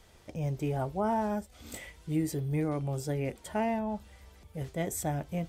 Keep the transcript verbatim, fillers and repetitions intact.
and D I Ys using mirror mosaic tile. If that sounds interesting,